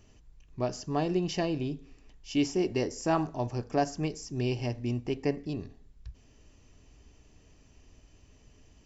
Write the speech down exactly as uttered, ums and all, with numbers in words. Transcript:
but smiling shyly, she said that some of her classmates may have been taken in.